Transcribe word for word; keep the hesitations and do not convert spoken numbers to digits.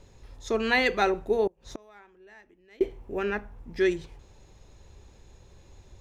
so nayɓal goo sowama laabi nayi wonat joyi.